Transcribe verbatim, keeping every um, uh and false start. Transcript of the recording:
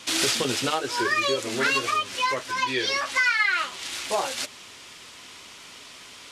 This one is not as good. You do have a little bit of an obstructed view. But